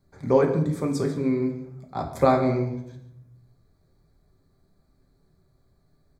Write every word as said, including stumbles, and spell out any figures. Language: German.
Leuten, die von solchen Abfragen